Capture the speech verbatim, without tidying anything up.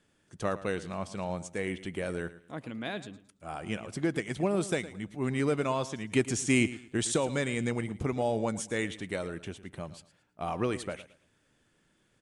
guitar players in Austin all on stage together. I can imagine. Uh, you know, it's a good thing. It's one of those things when you when you live in Austin, you get to see there's so many, and then when you can put them all on one stage together, it just becomes uh, really special.